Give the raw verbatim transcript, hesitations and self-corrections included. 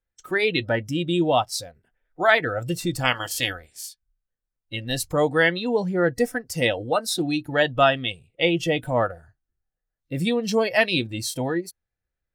Created by D B Watson, writer of the Two-Timer series. In this program, you will hear a different tale once a week read by me, A J Carter. If you enjoy any of these stories,